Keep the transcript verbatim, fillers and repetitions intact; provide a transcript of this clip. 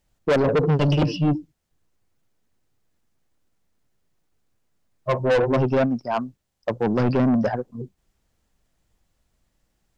ولا قطة جيفي. طب والله جامد يا عم. طب والله جامد، ده حاجة كويسة.